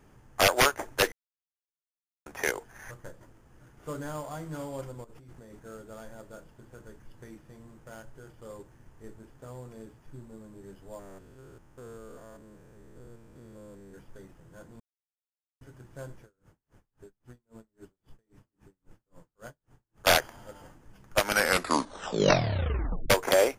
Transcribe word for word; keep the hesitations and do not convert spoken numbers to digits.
artwork that you to. Okay. So now I know on the motif maker that I have that specific spacing factor, so if the stone is two millimeters wide per um, millimeter spacing, that means at the center there's three millimeters of space between the stone, correct? Correct. Okay. I'm going to enter. Okay.